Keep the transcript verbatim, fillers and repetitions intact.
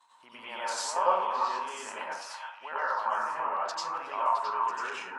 He began a slow and deadly advance, whereupon Nimrod timidly offered a diversion.